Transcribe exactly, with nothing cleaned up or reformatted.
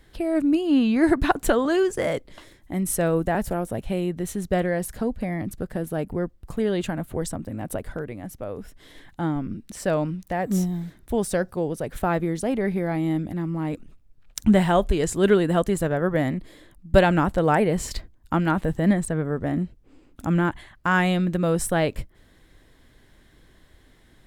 care of me. You're about to lose it. And so that's what I was like, hey, this is better as co-parents, because like we're clearly trying to force something that's like hurting us both. Um, so that's yeah. full circle. Was like five years later, here I am, and I'm like the healthiest, literally the healthiest I've ever been, but I'm not the lightest. I'm not the thinnest I've ever been. I'm not, I am the most like